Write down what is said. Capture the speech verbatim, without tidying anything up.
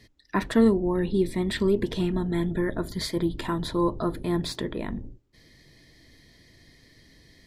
After the war, he eventually became a member of the City Council of Amsterdam.